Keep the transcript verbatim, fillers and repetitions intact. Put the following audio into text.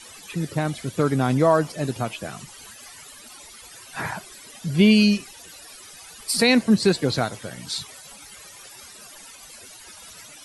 two attempts for thirty-nine yards and a touchdown. The San Francisco side of things.